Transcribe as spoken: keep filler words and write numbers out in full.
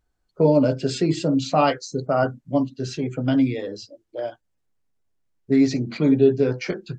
corner to see some sites that I'd wanted to see for many years. And, uh, these included a trip to